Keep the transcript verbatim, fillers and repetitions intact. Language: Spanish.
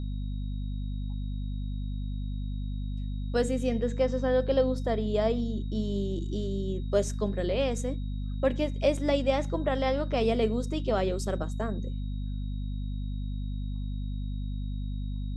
Pues si sientes que eso es algo que le gustaría y, y, y pues cómprale ese. Porque es, es- la idea es comprarle algo que a ella le guste y que vaya a usar bastante.